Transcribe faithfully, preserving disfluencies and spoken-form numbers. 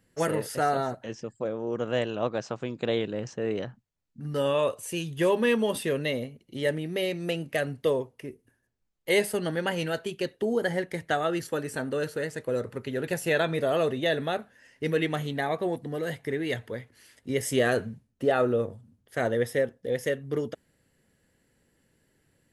Agua Sí, eso, fu- rosada. eso fue burdel, loco, eso fue increíble ese día. No, sí, yo me emocioné y a mí me, me encantó que eso, no me imagino a ti que tú eras el que estaba visualizando eso de ese color, porque yo lo que hacía era mirar a la orilla del mar y me lo imaginaba como tú me lo describías, pues, y decía, diablo, o sea, debe ser, debe ser brutal.